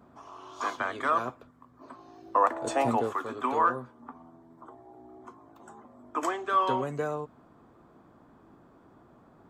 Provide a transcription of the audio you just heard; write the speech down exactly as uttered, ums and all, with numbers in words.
Then back up. up. A rectangle, rectangle for, for the, the door. door. The window. The window.